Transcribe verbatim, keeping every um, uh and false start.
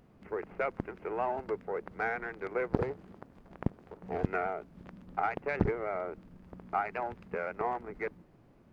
for its substance alone, but for its manner and delivery. And uh, I tell you, uh, I don't uh, normally get